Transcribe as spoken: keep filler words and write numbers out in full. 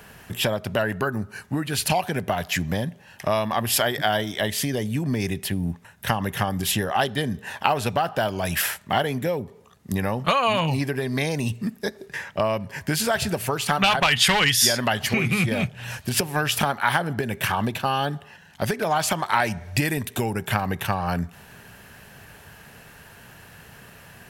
Shout out to Barry Burton. We were just talking about you, man. Um, I, was, I, I I see that you made it to Comic-Con this year. I didn't. I was about that life. I didn't go. You know, oh. Neither did Manny. um, this is actually the first time. Not I've, by choice. Yeah, not by choice. Yeah, this is the first time I haven't been to Comic-Con. I think the last time I didn't go to Comic-Con